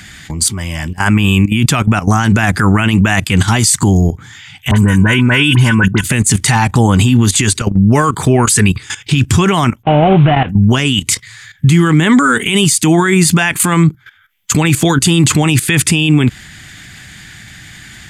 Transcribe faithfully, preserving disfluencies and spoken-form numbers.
man. I mean, you talk about linebacker, running back in high school, and then they made him a defensive tackle, and he was just a workhorse, and he, he put on all that weight. Do you remember any stories back from twenty fourteen, twenty fifteen when